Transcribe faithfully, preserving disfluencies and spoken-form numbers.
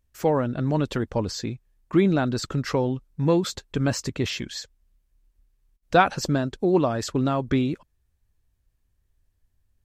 foreign and monetary policy, Greenlanders control most domestic issues. That has meant all eyes will now be